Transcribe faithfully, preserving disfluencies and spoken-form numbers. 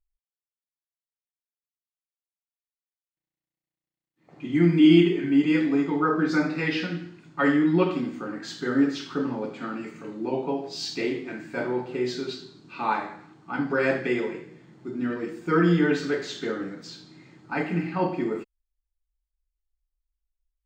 Do you need immediate legal representation? Are you looking for an experienced criminal attorney for local, state, and federal cases? Hi, I'm Brad Bailey with nearly thirty years of experience. I can help you if